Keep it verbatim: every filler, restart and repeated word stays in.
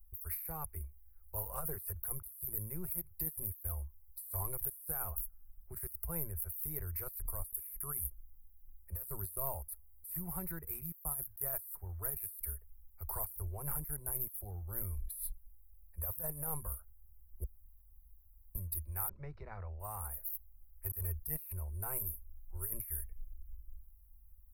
for shopping, while others had come to see the new hit Disney film, Song of the South, which was playing at the theater just across the street. And as a result, two hundred eighty-five guests were registered across the one hundred ninety-four rooms. And of that number, one did not make it out alive, and an additional ninety were injured.